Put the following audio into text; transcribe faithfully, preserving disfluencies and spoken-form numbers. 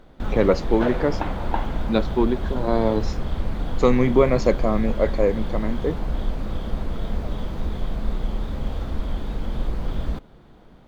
que las públicas, las públicas son muy buenas académi- académicamente.